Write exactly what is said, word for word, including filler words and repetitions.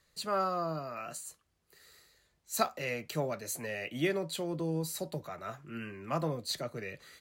します。さあ、えー、今日はですね、家のちょうど外かな、うん、窓の近くで